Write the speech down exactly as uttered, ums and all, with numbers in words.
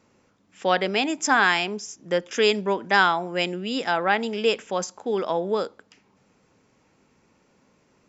for the many times the train broke down when we are running late for school or work